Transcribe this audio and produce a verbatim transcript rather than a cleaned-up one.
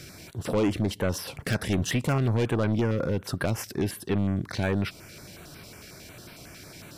freue ich mich, dass Katrin Schikan heute bei mir äh, zu Gast ist im kleinen